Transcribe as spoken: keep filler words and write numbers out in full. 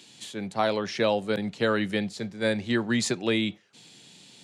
and Tyler Shelvin, Kerry Vincent, and then here recently